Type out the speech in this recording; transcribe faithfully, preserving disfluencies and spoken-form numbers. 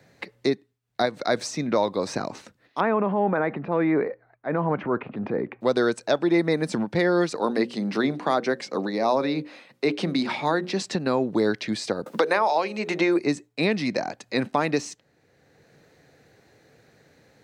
it I've I've seen it all go south. I own a home, and I can tell you, I know how much work it can take. Whether it's everyday maintenance and repairs or making dream projects a reality, it can be hard just to know where to start. But now all you need to do is Angie that and find a